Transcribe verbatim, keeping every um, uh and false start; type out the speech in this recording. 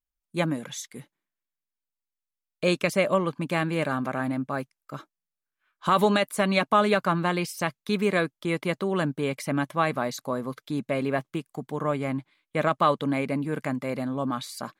ja myrsky. Eikä se ollut mikään vieraanvarainen paikka. Havumetsän ja paljakan välissä kiviröykkiöt ja tuulenpieksemät vaivaiskoivut kiipeilivät pikkupurojen ja rapautuneiden jyrkänteiden lomassa